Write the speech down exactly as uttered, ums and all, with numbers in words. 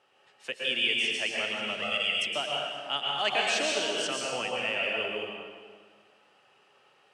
for idiots to take money from other idiots. But uh, like I'm sure that at some point A I will